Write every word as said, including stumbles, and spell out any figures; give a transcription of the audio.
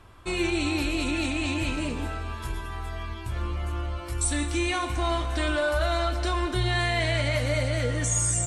Ceux qui emportent leur tendresse